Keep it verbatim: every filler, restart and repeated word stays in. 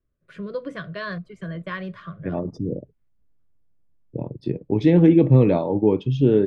什么都不想干，就想在家里躺着。了解了解。我之前和一个朋友聊过，就是